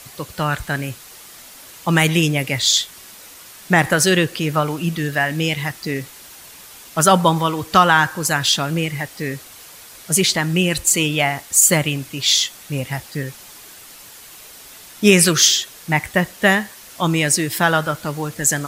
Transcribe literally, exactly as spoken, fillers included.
tudtok tartani, amely lényeges, mert az örökkévaló idővel mérhető, az abban való találkozással mérhető, az Isten mércéje szerint is mérhető. Jézus megtette, ami az ő feladata volt ezen